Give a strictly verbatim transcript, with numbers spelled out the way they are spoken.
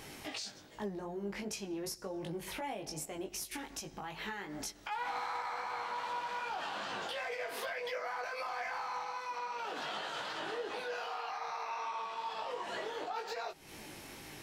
A long, continuous golden thread is then extracted by hand. Ah! Get your finger out of my arm! No! I just...